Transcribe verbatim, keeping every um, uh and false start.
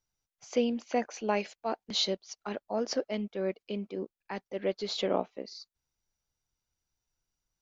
Same-sex life partnerships are also entered into at the Register Office.